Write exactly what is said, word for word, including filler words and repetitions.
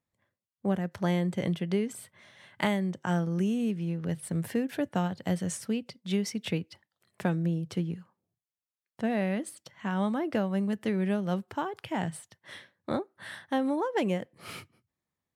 what I plan to introduce, and I'll leave you with some food for thought as a sweet, juicy treat from me to you. First, how am I going with the Root of Love podcast? Well, I'm loving it.